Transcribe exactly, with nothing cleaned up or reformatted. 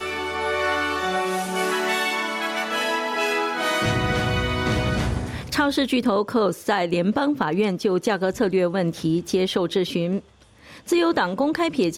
超市巨头 Kohl's 在联邦法院就价格策略问题接受质询。自由党公开撇